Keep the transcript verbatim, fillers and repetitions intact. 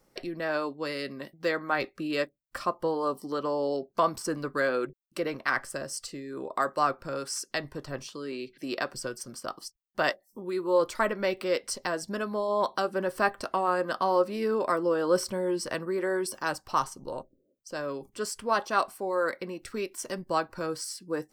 You know, when there might be a couple of little bumps in the road getting access to our blog posts and potentially the episodes themselves. But we will try to make it as minimal of an effect on all of you, our loyal listeners and readers, as possible. So just watch out for any tweets and blog posts with